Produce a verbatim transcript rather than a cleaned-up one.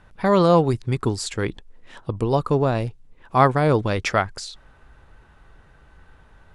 Parallel with Mickle Street, a block away, are railway tracks.